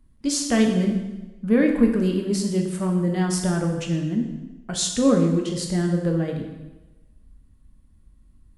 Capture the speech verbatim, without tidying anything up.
This statement very quickly elicited from the now startled German a story which astounded the lady.